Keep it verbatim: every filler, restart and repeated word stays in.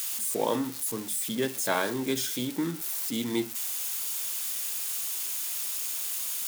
Form von vier Zahlen geschrieben, die mit